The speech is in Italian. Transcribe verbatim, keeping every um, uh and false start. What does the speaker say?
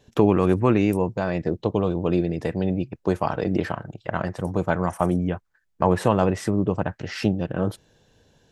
tutto quello che volevo, ovviamente tutto quello che volevo nei termini di che puoi fare in dieci anni, chiaramente non puoi fare una famiglia, ma questo non l'avresti potuto fare a prescindere, non so.